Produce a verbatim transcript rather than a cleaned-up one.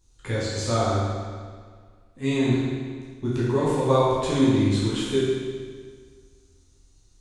cast aside. And with the growth of opportunities which fit